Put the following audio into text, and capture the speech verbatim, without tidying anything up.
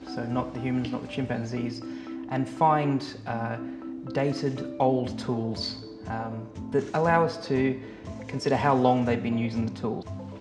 so not the humans, not the chimpanzees, and find uh, dated old tools um, that allow us to consider how long they've been using the tool.